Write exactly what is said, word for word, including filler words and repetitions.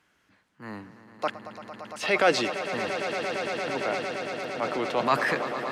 네. 딱 세 가지. 네. 해볼까요? 마크부터. 마크.